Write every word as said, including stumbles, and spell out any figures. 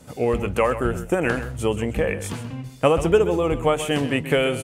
or the darker, thinner Zildjian Ks? Now that's a bit of a loaded question because